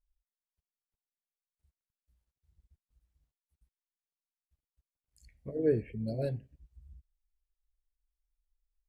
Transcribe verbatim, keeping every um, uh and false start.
Oui, oui, film d'arène.